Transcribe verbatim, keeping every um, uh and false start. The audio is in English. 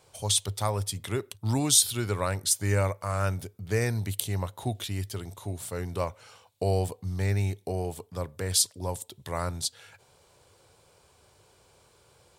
Hospitality Group, rose through the ranks there and then became a co-creator and co-founder of many of their best loved brands.